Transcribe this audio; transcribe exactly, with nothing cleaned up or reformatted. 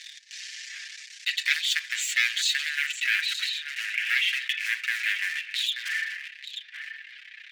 It also performs similar tasks in relation to local governments.